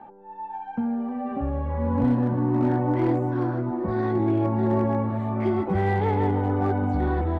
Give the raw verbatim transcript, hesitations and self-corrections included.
앞에서 날리는 그대 옷자락